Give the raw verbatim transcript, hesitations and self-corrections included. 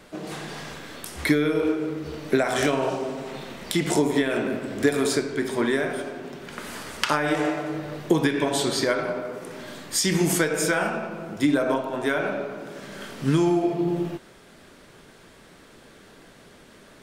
que l'argent qui provient des recettes pétrolières aille aux dépenses sociales. Si vous faites ça, dit la Banque mondiale, nous